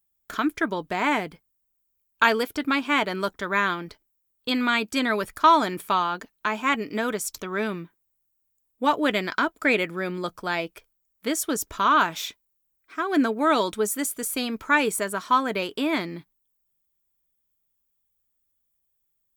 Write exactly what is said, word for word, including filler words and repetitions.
Comfortable bed. I lifted my head and looked around. In my dinner with Colin fog, I hadn't noticed the room. What would an upgraded room look like? This was posh. How in the world was this the same price as a Holiday Inn?